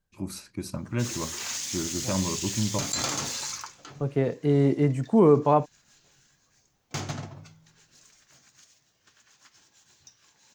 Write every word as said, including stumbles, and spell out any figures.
je trouve que ça me plaît, tu vois. Je, je ferme aucune porte. Ok, et, et du coup, euh, par rapport